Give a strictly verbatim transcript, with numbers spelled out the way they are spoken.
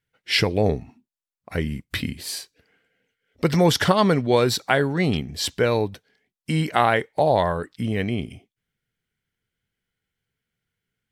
Shalom, that is peace. But the most common was Irene, spelled E I R E N E.